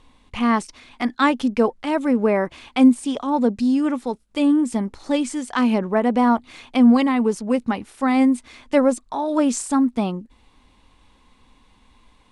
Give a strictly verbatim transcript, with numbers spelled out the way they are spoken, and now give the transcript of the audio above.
past, and I could go everywhere and see all the beautiful things and places I had read about, and when I was with my friends, there was always something